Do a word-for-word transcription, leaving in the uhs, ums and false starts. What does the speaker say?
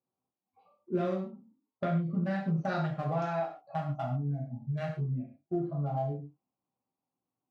แล้วตอนนี้คุณแม่คุณทราบไหมครับว่าทางสามีใหม่ของคุณแม่คุณเนี่ยผู้ทำร้าย